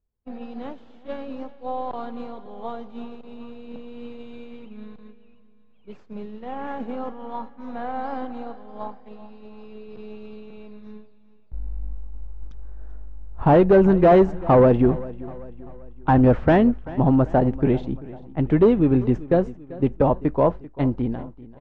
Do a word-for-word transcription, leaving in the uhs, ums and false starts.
من الشيطان الرجيم. بسم الله الرحمن الرحيم. Hi girls and guys, how are you? I'm your friend Muhammad Sajid Qureshi, and today we will discuss the topic of antenna.